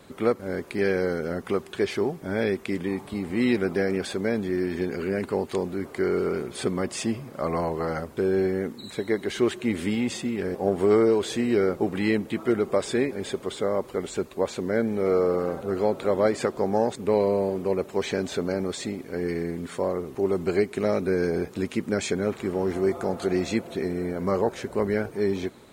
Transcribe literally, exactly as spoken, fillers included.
Le club euh, qui est un club très chaud hein, et qui, qui vit la dernière semaine, j'ai, j'ai rien qu'entendu que ce match-ci. Alors euh, c'est, c'est quelque chose qui vit ici. Et on veut aussi euh, oublier un petit peu le passé et c'est pour ça après ces trois semaines, euh, le grand travail ça commence dans, dans la prochaine semaine aussi. Et une fois pour le break là de l'équipe nationale qui vont jouer contre l'Égypte et le Maroc, je crois bien. Et je